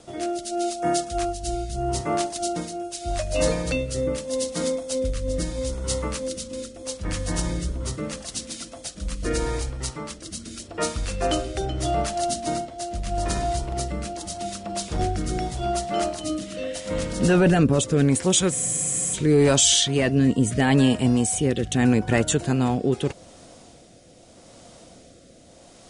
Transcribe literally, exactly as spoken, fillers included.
Dobar dan, poštovani slušalci, još jedno izdanje emisije Rečeno i prećutano utorkom.